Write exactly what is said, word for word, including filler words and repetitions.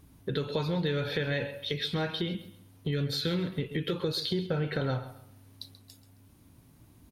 est au croisement des voies ferrées Pieksämäki–Joensuu et Äänekoski–Parikkala.